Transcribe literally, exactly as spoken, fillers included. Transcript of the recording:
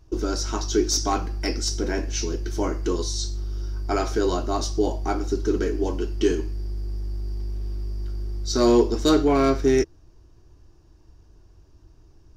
the verse has to expand exponentially before it does, and I feel like that's what Amethyst going to make Wanda do. So the third one I have here